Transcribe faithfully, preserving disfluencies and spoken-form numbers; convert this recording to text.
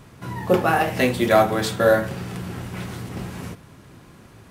Goodbye. Thank you, Dog Whisperer.